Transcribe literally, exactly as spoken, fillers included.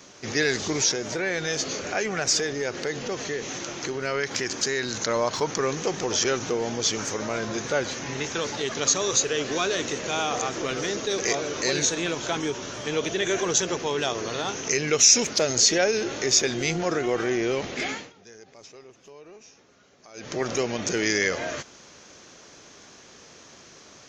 Tiene el cruce de trenes, hay una serie de aspectos que, que una vez que esté el trabajo pronto, por cierto, vamos a informar en detalle. Ministro, ¿el trazado será igual al que está actualmente? Eh, ¿Cuáles el, serían los cambios en lo que tiene que ver con los centros poblados, verdad? En lo sustancial es el mismo recorrido desde Paso de los Toros al puerto de Montevideo.